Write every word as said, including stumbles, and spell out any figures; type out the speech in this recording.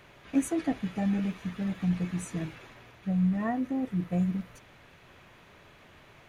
Es el capitán del equipo de competición, Reinaldo Ribeiro Tito.